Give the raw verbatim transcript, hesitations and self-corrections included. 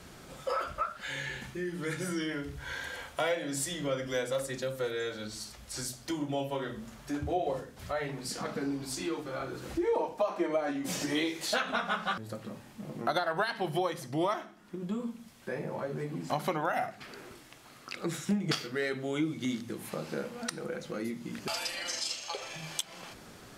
You I didn't even see you by the glass. I seen your fat ass just, just through the motherfucking board. I ain't even see, I couldn't even see your fat ass. You a fucking lie, you bitch. Stop though. I got a rapper voice, boy. You do? Damn, why you make me? I'm finna rap. You got the Red Bull, you geeked the fuck up. I know that's why you geeked up.